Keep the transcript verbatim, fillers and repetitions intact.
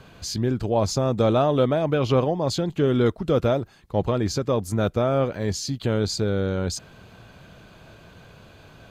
six mille trois cents dollars. Le maire Bergeron mentionne que le coût total comprend les sept ordinateurs ainsi qu'un...